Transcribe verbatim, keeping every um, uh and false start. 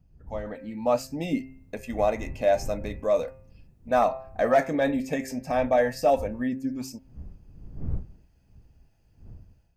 requirement you must meet if you want to get cast on Big Brother. Now, I recommend you take some time by yourself and read through this